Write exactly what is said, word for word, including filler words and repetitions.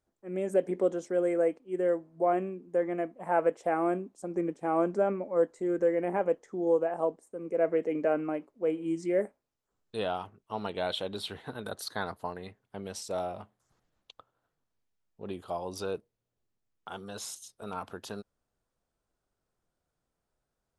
It means that people just really like either one, they're going to have a challenge, something to challenge them, or two, they're going to have a tool that helps them get everything done like way easier. Yeah. Oh my gosh, I just that's kind of funny. I miss uh what do you call it? I missed an opportunity